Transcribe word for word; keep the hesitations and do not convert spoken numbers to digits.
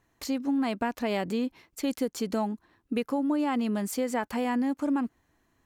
three बुंनाय बाथ्रायादि सैथोथि दं, बेखौ मैयानि मोनसे जाथायानो फोरमान